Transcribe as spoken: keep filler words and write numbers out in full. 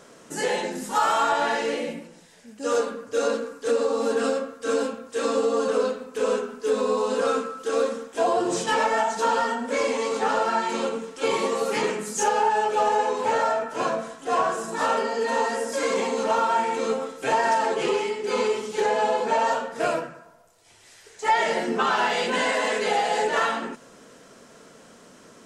Sind frei. Du, du, du, du, du, du, du, du, du. Und starten dich ein in finstere Kerker, das alles in rein verliebliche Werke. Denn meine